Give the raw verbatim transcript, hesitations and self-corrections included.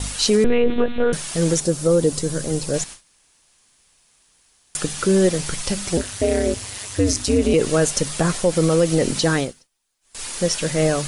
She remained with her and was devoted to her interests. The good and protecting fairy, whose duty it was to baffle the malignant giant. Mister Hale